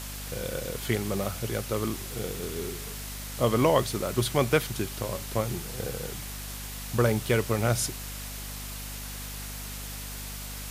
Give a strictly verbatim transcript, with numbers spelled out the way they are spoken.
eh, filmerna rent över, eh, överlag så där, då ska man definitivt ta, ta en eh, blänkare på den här